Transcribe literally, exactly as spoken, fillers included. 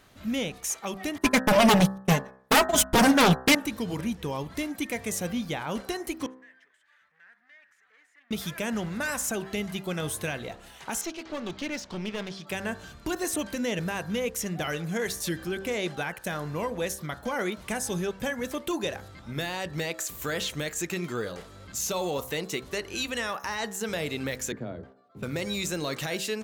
Mex, auténtica comida mexicana. Vamos por un auténtico burrito, auténtica quesadilla, auténtico mexicano más auténtico en Australia. Así que cuando quieres comida mexicana, puedes obtener Mad Mex en Darlinghurst, Circular Quay, Blacktown, Norwest, Macquarie, Castle Hill, Penrith o Tuggerah. Mad Mex Fresh Mexican Grill. So authentic that even our ads are made in Mexico. For menus and location,